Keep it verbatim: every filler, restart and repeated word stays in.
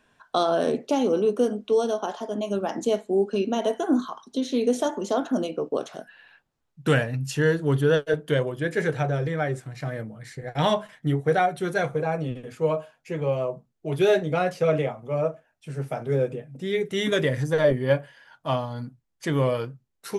呃，占有率更多的话，它的那个软件服务可以卖得更好，这是一个相辅相成的一个过程。对，其实我觉得，对，我觉得这是它的另外一层商业模式。然后你回答，就再回答你说这个，我觉得你刚才提到两个就是反对的点。第一，第一个点是在于，嗯、这个出